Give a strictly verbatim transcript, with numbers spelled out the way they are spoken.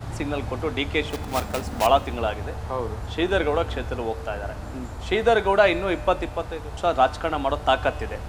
Signal ಕೊಟ್ಟು D K Shivakumar ಕಳಿಸಿ ಭಾಳ ತಿಂಗಳಾಗಿದೆ. ಹೌದು, ಶ್ರೀಧರ್ ಗೌಡ ಕ್ಷೇತ್ರದಲ್ಲಿ ಹೋಗ್ತಾ ಇದ್ದಾರೆ. ಶ್ರೀಧರ್ ಗೌಡ ಇನ್ನೂ ಇಪ್ಪತ್ತು ಇಪ್ಪತ್ತೈದು ವರ್ಷ ರಾಜಕಾರಣ ಮಾಡೋ ತಾಕತ್ತಿದೆ.